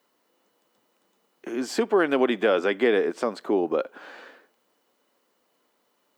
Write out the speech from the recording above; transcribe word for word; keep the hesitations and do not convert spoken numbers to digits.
he's super into what he does. I get it. It sounds cool, but